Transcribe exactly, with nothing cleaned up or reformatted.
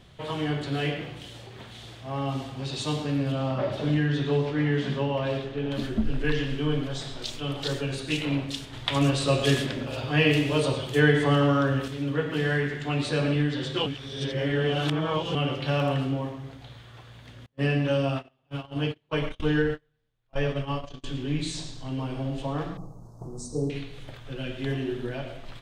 Coming on tonight. Um, this is something that uh, two years ago, three years ago, I didn't ever envision doing this. I've done a fair bit of speaking on this subject. Uh, I was a dairy farmer in the Ripley area for twenty-seven years. I still in the area. I'm not of cattle anymore. And uh, I'll make it quite clear, I have an option to lease on my home farm, a mistake that I dearly regret.